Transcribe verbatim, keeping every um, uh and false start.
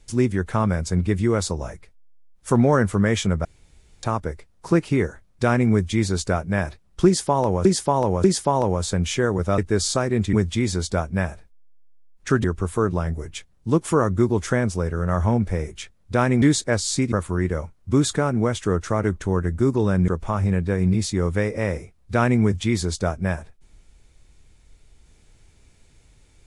Leave your comments and give us a like. For more information about topic, click here, dining with jesus dot net. Please follow us, please follow us, please follow us and share with us this site into with jesus dot net. Trade your preferred language. Look for our Google Translator in our homepage. Dining dos es sitio preferido. Busca nuestro traductor de Google en nuestra página de inicio va a dining with jesus dot net.